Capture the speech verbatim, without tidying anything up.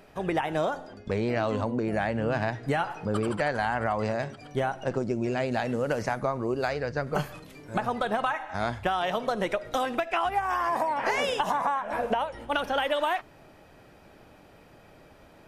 Không bị lại nữa. Bị rồi không bị lại nữa hả? Dạ. Mày bị trái lạ rồi hả? Dạ. Ê, coi chừng bị lây lại nữa rồi sao con? Rủi lây rồi sao con? Bác không tin hả bác? Hả? Trời, không tin thì con ơn bác coi á. Đó, con đâu sợ lây đâu bác.